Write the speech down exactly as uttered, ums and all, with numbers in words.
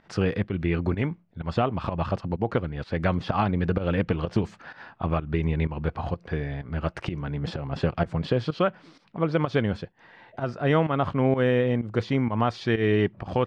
מוצרי אפל בארגונים, למשל, מחר ב-אחת עשרה בבוקר אני אעשה גם שעה, אני מדבר על אפל רצוף, אבל בעניינים הרבה פחות מרתקים, אני משאר מאשר אייפון שש עשרה, אבל זה מה שאני עושה. אז היום אנחנו נפגשים ממש פחות